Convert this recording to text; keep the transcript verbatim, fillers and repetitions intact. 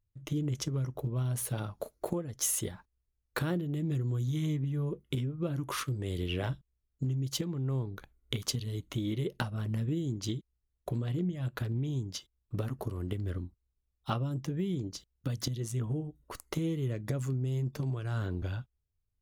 tiine kibarikubaasa kukora kisya kandi n'emirimo y'ebyo ebi barikushomerera ni mikye munonga, ekireetiire abaana baingi kumara emyaka mingi barikuronda emirimo. Abantu baingi bagyerezeho kuteerera gavumenti omuranga